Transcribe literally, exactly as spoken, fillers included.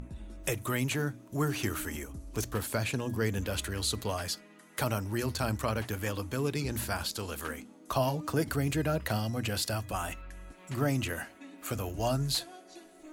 At Grainger, we're here for you with professional-grade industrial supplies. Count on real-time product availability and fast delivery. Call, click Grainger dot com, or just stop by. Grainger, for the ones